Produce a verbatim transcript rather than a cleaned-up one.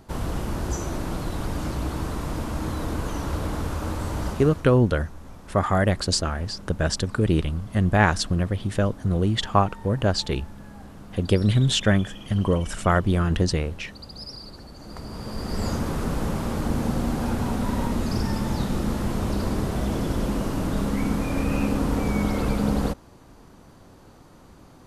He looked older, for hard exercise, the best of good eating, and baths whenever he felt in the least hot or dusty, had given him strength and growth far beyond his age.